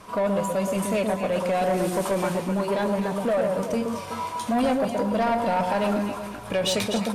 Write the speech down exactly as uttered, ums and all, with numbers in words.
Conde, soy sincera, por ahí quedaron un poco más muy grandes las flores. Estoy muy acostumbrada a trabajar en proyectos